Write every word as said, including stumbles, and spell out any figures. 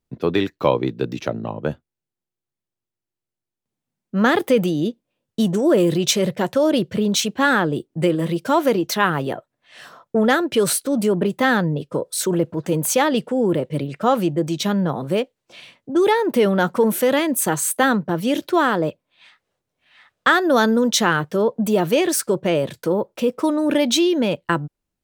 del covid diciannove. Martedì, i due ricercatori principali del Recovery Trial, un ampio studio britannico sulle potenziali cure per il covid diciannove, durante una conferenza stampa virtuale, hanno annunciato di aver scoperto che con un regime a